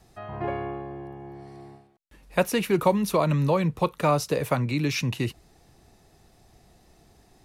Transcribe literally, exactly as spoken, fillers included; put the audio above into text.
Herzlich willkommen zu einem neuen Podcast der Evangelischen Kirche.